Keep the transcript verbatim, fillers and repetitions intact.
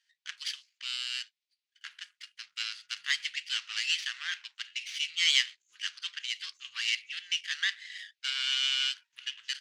aku sempet apa tetap tertajuk gitu, apalagi sama opening scene-nya yang menurut aku tuh opening itu lumayan unik karena uh, bener-bener